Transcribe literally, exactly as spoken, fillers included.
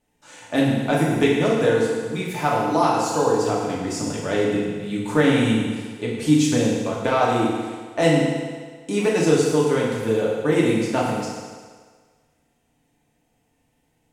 And I think the big note there is we've had a lot of stories happening recently, right? In Ukraine, impeachment, Baghdadi, and even as those filter into the ratings, nothing's